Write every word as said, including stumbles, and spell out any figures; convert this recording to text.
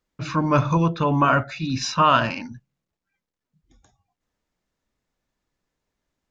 From a hotel marquee sign.